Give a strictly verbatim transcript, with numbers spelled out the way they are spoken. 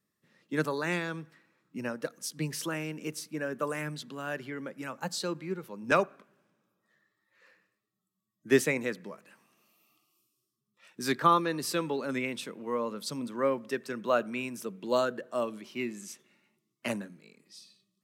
You know, the lamb, you know, being slain, it's, you know, the lamb's blood. He, you know, that's so beautiful. Nope. This ain't his blood. This is a common symbol in the ancient world. If someone's robe dipped in blood means the blood of his enemies.